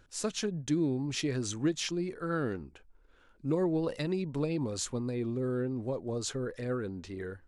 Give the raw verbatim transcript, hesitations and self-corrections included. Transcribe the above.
Such a doom she has richly earned, nor will any blame us when they learn what was her errand here.